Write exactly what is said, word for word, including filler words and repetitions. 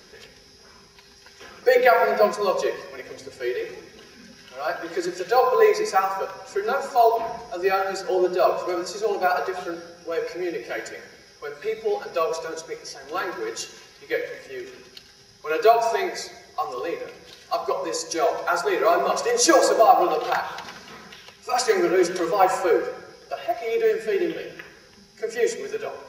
Big gap in the dog's logic when it comes to feeding. Alright? Because if the dog believes it's alpha, through no fault of the owners or the dogs, remember this is all about a different way of communicating. When people and dogs don't speak the same language, you get confusion. When a dog thinks, I'm the leader, I've got this job, as leader I must ensure survival of the pack. First thing I'm going to do is provide food. What the heck are you doing feeding me? Confusion with the dog.